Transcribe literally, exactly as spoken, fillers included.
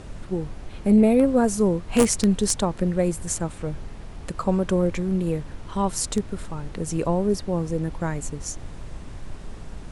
poor, and Mary Loiseau hastened to stop and raise the sufferer. The Commodore drew near, half stupefied, as he always was in a crisis.